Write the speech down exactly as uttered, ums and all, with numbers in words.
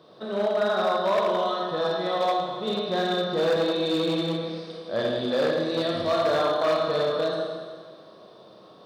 ما غرك بربك الكريم الذي خلقك